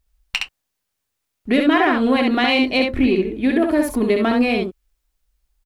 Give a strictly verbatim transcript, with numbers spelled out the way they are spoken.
Dwe mar ang'wen, ma en April, yudo ka skunde mang'eny